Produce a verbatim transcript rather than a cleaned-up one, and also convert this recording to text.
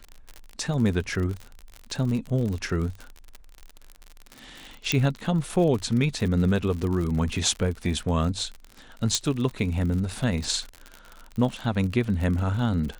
"Tell me the truth. Tell me all the truth." She had come forward to meet him in the middle of the room when she spoke these words, and stood looking him in the face, not having given him her hand.